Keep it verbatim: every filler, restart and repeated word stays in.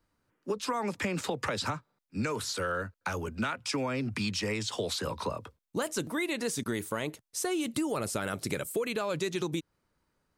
What's wrong with paying full price, huh? No, sir. I would not join B J's Wholesale Club. Let's agree to disagree, Frank. Say you do want to sign up to get a forty dollars digital B...